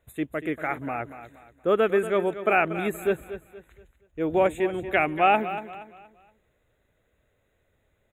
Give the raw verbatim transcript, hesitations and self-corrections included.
Passei para aquele Camargo. Toda vez que eu vou para a missa, eu gosto de ir no Camargo.